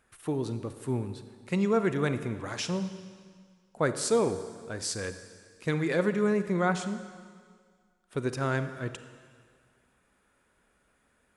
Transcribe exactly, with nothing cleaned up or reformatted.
Fools and buffoons, can you ever do anything rational? Quite so, I said. Can we ever do anything rational? For the time, I